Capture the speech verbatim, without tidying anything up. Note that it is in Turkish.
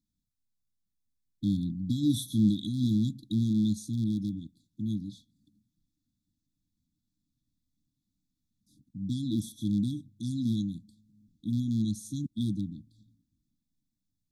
Ee, B üstünde inanmak, inanmasını reddetmek. Bu nedir? Bel üstünde el yemek, inanmasını reddetmek.